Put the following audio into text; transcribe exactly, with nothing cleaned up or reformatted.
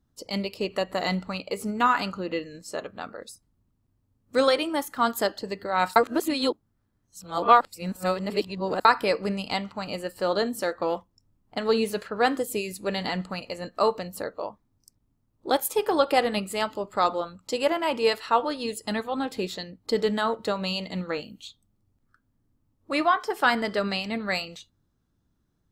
to indicate that the endpoint is not included in the set of numbers. Relating this concept to the graph, small bar so individual bracket when the endpoint is a filled-in circle, and we'll use a parentheses when an endpoint is an open circle. Let's take a look at an example problem to get an idea of how we'll use interval notation to denote domain and range. We want to find the domain and range